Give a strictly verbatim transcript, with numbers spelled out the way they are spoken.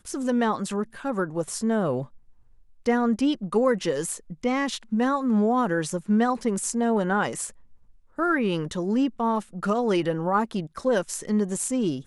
tops of the mountains were covered with snow. Down deep gorges dashed mountain waters of melting snow and ice, hurrying to leap off gullied and rocky cliffs into the sea.